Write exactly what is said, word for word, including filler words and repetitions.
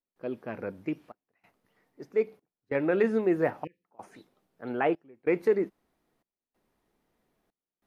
कल का रद्दी पत्र है। इसलिए journalism is a hot coffee and like literature is